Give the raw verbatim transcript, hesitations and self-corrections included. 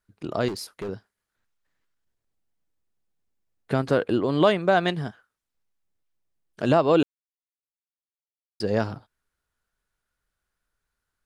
الايس وكده. كاونتر الاونلاين بقى منها. لا بقول لك زيها.